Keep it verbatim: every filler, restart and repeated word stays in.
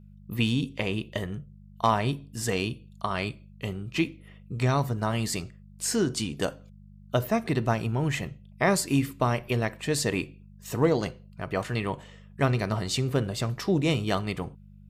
V A N I Z I N G galvanizing 刺激的 affected by emotion as if by electricity thrilling 啊，表示那种让你感到很兴奋的像触电一样那种